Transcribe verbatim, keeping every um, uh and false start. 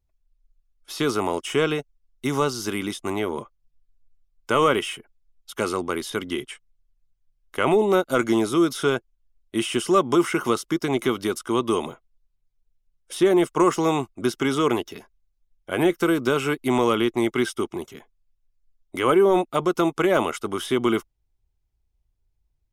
Все замолчали и воззрились на него. «Товарищи», — сказал Борис Сергеевич, — «коммуна организуется из числа бывших воспитанников детского дома. Все они в прошлом беспризорники, а некоторые даже и малолетние преступники. Говорю вам об этом прямо, чтобы все были в